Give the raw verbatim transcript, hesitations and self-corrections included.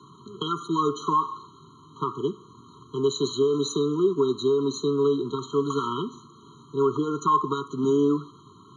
Airflow Truck Company, and this is Jeremy Singley with Jeremy Singley Industrial Design, and we're here to talk about the new